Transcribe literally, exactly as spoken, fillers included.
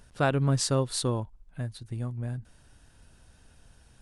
"Flatter myself so," answered the young man.